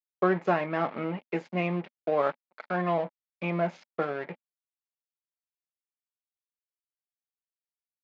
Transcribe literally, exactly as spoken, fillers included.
Birdseye Mountain is named for Colonel Amos Bird.